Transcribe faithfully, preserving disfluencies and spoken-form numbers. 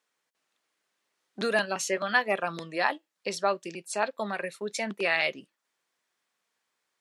Durant la Segona Guerra Mundial es va utilitzar com a refugi antiaeri.